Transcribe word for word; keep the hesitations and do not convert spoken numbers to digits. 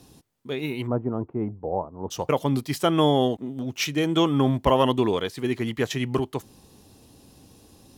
Beh, i immagino anche i boa, non lo so. Però quando ti stanno u uccidendo non provano dolore, si vede che gli piace di brutto